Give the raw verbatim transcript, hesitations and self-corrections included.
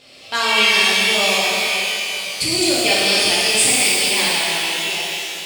ပါဝင်လာပြီးတော့ထူးချွန်ပြောင်းလဲစွာတင်ဆက်နိုင်ခဲ့ရတာ